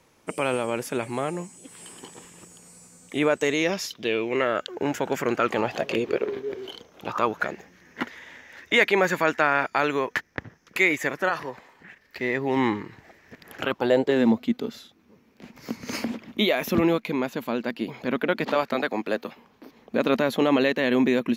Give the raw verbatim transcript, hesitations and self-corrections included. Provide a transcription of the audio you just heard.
Para lavarse las manos. Y baterías de una, un foco frontal que no está aquí, pero la estaba buscando. Y aquí me hace falta algo que Iser trajo, que es un repelente de mosquitos. Y ya, eso es lo único que me hace falta aquí, pero creo que está bastante completo. Voy a tratar de hacer una maleta y haré un video exclusivo.